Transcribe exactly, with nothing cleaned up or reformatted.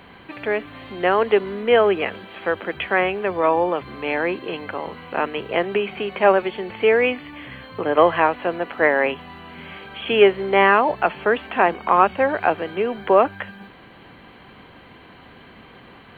actress known to millions for portraying the role of Mary Ingalls on the N B C television series Little House on the Prairie. She is now a first-time author of a new book,